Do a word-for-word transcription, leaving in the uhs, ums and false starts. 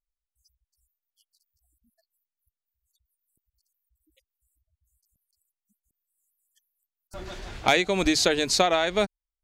Aí, como disse o Sargento Saraiva,